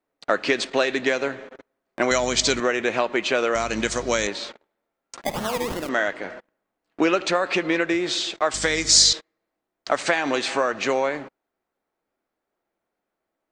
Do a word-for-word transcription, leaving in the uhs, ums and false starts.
Our kids played together, and we always stood ready to help each other out in different ways. In America, we look to our communities, our faiths, our families for our joy.